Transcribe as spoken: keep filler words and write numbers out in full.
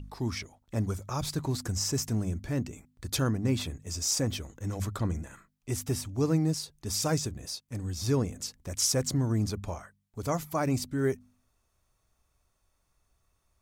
crucial. And with obstacles consistently impending, determination is essential in overcoming them. It's this willingness, decisiveness, and resilience that sets Marines apart. With our fighting spirit,